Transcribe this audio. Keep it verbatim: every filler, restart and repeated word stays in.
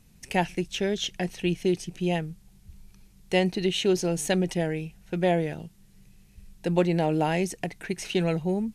Catholic Church at three thirty p m Then to the Choiseul Cemetery for burial. The body now lies at Crick's Funeral Home,